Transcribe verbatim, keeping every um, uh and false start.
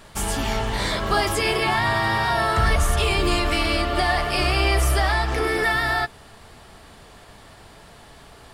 Потерялась и не видно из окна.